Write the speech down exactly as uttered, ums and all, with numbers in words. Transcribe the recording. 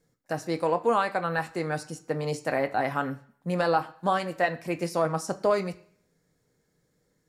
Tässä viikonlopun aikana nähtiin myöskin sitten ministereitä ihan nimellä mainiten kritisoimassa toimittajia